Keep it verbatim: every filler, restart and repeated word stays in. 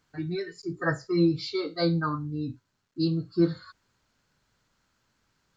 Vladimir si trasferisce dai nonni in Kiev.